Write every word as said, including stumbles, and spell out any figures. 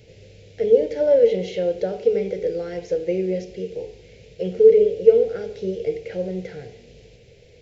A new television show documented the lives of various people, including Yong Ah-kee and Kelvin Tan.